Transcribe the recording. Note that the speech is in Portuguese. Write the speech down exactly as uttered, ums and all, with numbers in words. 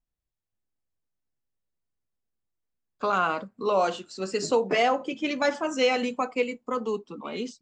Claro, lógico. Se você souber o que, que ele vai fazer ali com aquele produto, não é isso?